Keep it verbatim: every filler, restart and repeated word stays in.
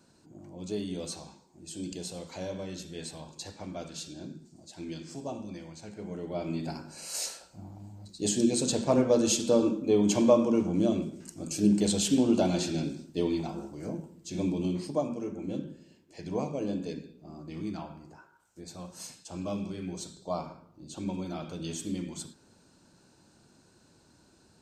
어제에 이어서 예수님께서 가야바의 집에서 재판받으시는 장면 후반부 내용을 살펴보려고 합니다. 예수님께서 재판을 받으시던 내용 전반부를 보면 주님께서 신문을 당하시는 내용이 나오고요. 지금 보는 후반부를 보면 베드로와 관련된 내용이 나옵니다. 그래서 전반부의 모습과 전반부에 나왔던 예수님의 모습,